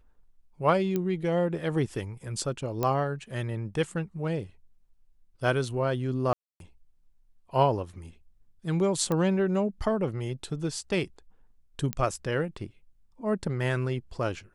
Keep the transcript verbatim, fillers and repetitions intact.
why you regard everything in such a large and indifferent way. That is why you love me, all of me, and will surrender no part of me to the state, to posterity, or to manly pleasure.